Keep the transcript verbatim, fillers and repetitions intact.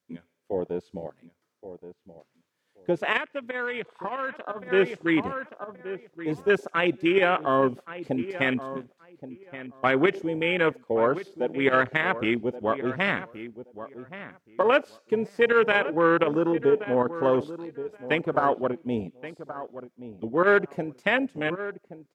for this morning. For this morning. Because at the very heart of this reading is this idea of contentment, by which we mean, of course, that we are happy with what we have. But let's consider that word a little bit more closely. Think about what it means. The word contentment